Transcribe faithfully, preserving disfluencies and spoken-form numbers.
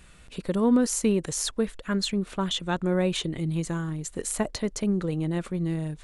She could almost see the swift answering flash of admiration in his eyes that set her tingling in every nerve.